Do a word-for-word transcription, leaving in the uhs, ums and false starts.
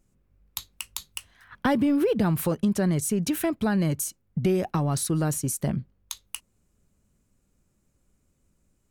I been read am for internet say different planets dey our solar system.